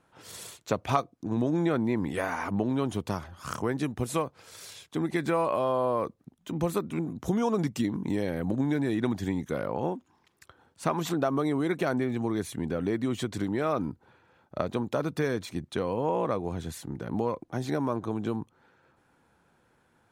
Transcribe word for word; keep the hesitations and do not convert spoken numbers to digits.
자, 박목련님, 야, 목련 좋다. 아, 왠지 벌써 좀 이렇게 저, 어, 좀 벌써 좀 봄이 오는 느낌. 예, 목련이의 이름을 들으니까요. 사무실 난방이 왜 이렇게 안 되는지 모르겠습니다. 라디오쇼 들으면 아, 좀 따뜻해지겠죠? 라고 하셨습니다. 뭐, 한 시간만큼은 좀